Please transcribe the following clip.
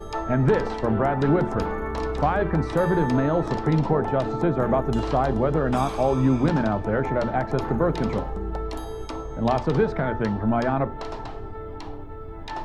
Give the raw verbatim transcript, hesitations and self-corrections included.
And this from Bradley Whitford. Five conservative male Supreme Court justices are about to decide whether or not all you women out there should have access to birth control. And lots of this kind of thing from Ayanna